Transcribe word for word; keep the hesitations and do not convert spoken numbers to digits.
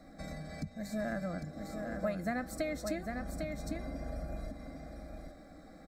Where's the other one? Where's the other Wait, one? Is that upstairs too? Wait, is that upstairs too?